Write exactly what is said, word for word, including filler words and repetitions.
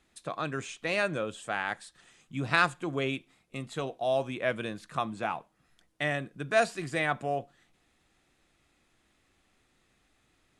To understand those facts, you have to wait until all the evidence comes out. And the best example